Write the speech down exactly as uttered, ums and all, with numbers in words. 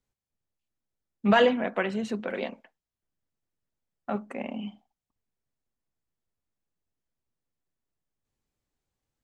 Vale, me parece súper bien. Ok.